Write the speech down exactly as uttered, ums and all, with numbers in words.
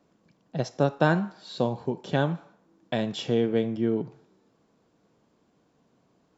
Esther Tan Song Hoot Kiam and Chay Weng Yew